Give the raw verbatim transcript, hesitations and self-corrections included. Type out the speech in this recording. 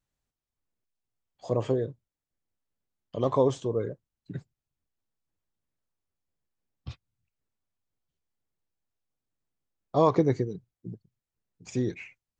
خرافية. علاقة أسطورية. اه كده كده كتير.